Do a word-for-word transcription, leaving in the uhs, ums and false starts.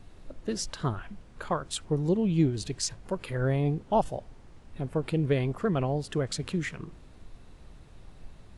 At this time, carts were little used except for carrying offal and for conveying criminals to execution.